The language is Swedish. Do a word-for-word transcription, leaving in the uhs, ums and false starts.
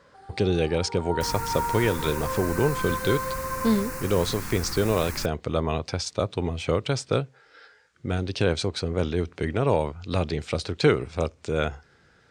åkeriägare ska våga satsa på eldrivna fordon fullt ut. Mm. Idag så finns det ju några exempel där man har testat och man kör tester. Men det krävs också en väldig utbyggnad av laddinfrastruktur för att eh,